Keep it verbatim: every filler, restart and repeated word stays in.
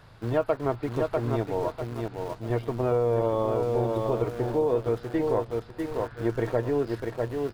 У меня так на пику так не было, не было. Мне чтобы был декодер пику, пику, мне приходилось, мне приходилось